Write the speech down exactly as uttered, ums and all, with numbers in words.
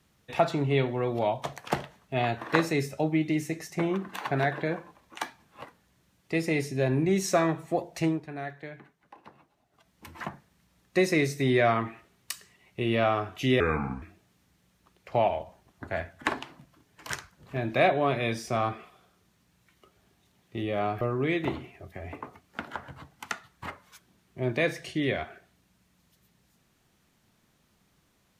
touching here very well. And this is O B D sixteen connector. This is the Nissan fourteen connector. This is the uh, a uh, G M twelve. Okay. And that one is uh, the uh, Ferrari. Okay. And that's Kia.